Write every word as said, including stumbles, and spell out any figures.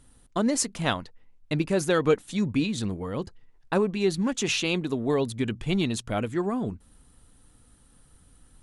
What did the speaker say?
On this account, and because there are but few bees in the world, I would be as much ashamed of the world's good opinion as proud of your own.